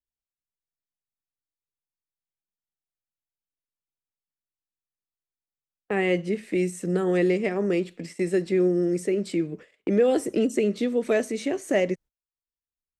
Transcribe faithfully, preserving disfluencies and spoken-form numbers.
Ah, é difícil. Não, ele realmente precisa de um incentivo. E meu assi incentivo foi assistir a série.